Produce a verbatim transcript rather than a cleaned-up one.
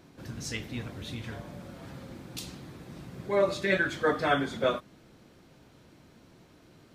to the safety of the procedure? Well, the standard scrub time is about